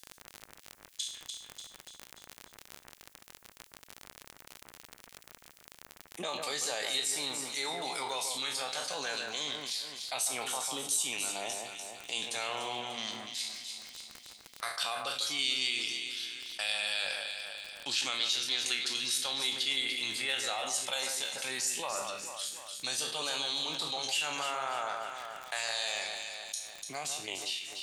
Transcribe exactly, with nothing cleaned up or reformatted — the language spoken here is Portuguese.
Não, pois é, e assim, eu, eu gosto muito, eu até tô lendo um, assim, eu faço medicina, né? Então, acaba que é, ultimamente as minhas leituras estão meio que enviesadas para esse, pra esse lado. Mas eu tô lendo um muito bom que chama... É, nossa, gente,